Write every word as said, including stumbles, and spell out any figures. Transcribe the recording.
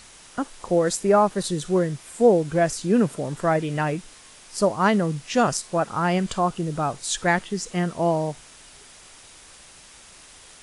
Of course, the officers were in full dress uniform Friday night, so I know just what I am talking about, scratches and all.